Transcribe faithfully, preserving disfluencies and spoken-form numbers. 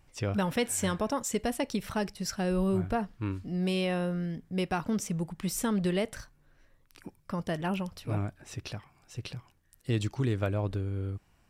Tu vois. Bah en fait, c'est important. C'est pas ça qui fera que tu seras heureux ouais. ou pas. Mm. Mais, euh, mais par contre, c'est beaucoup plus simple de l'être quand t'as de l'argent, tu vois. Ouais, c'est clair, c'est clair. Et du coup, les valeurs de